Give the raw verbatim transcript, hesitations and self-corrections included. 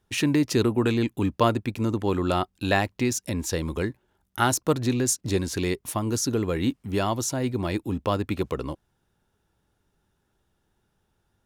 മനുഷ്യന്റെ ചെറുകുടലിൽ ഉൽപ്പാദിപ്പിക്കുന്നതുപോലുള്ള ലാക്റ്റേസ് എൻസൈമുകൾ ആസ്പർജില്ലസ് ജനുസ്സിലെ ഫംഗസുകൾ വഴി വ്യാവസായികമായി ഉൽപ്പാദിപ്പിക്കപ്പെടുന്നു.